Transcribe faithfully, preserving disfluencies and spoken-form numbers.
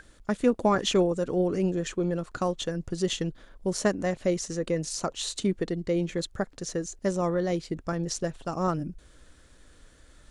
I feel quite sure that all English women of culture and position will set their faces against such stupid and dangerous practices as are related by Miss Leffler Arnim.